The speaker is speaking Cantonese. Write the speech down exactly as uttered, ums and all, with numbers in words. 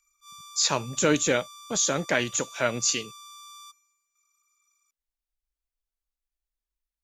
沉醉着不想繼續向前。